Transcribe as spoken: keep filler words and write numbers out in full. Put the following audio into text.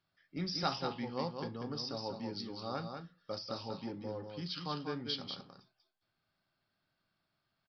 این صحابی ها به نام صحابی زوحل و صحابی مارپیچ خوانده می شوند.